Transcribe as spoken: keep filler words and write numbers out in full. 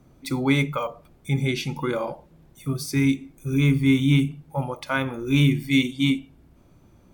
to wake up in Haitian Creole, you say réveiller. One more time, réveiller.